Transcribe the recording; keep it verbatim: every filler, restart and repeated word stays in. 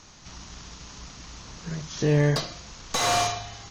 Right there.